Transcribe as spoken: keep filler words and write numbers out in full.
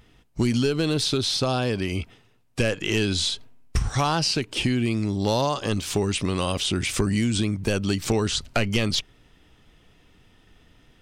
We live in a society that is prosecuting law enforcement officers for using deadly force against